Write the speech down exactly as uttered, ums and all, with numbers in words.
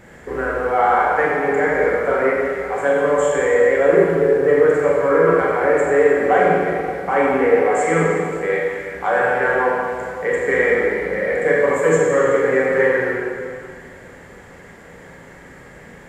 Una nueva técnica que trata de hacernos eh, evadir de nuestros problemas a través del baile, baile evasión, que ha denominado este, este proceso por el que mediante el